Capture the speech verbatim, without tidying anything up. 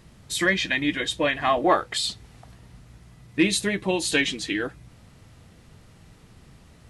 I need to explain how it works. These three pull stations here